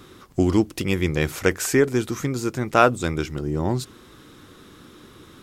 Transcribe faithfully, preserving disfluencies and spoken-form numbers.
O grupo tinha vindo a enfraquecer desde o fim dos atentados em dois mil e onze.